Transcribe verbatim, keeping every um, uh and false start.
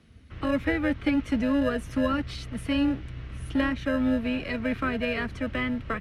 Our favorite thing to do was to watch the same slasher movie every Friday after band practice.